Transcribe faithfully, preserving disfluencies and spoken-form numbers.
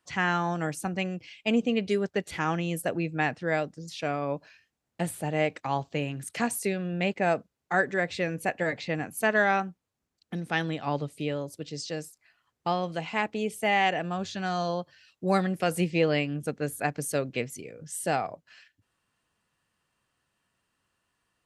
town or something, anything to do with the townies that we've met throughout the show. Aesthetic, all things, costume, makeup, art direction, set direction, et cetera. And finally, all the feels, which is just all of the happy, sad, emotional, warm and fuzzy feelings that this episode gives you. So